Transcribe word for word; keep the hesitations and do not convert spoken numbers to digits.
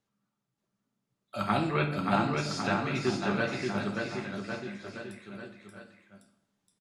A hundred, a hundred, damage,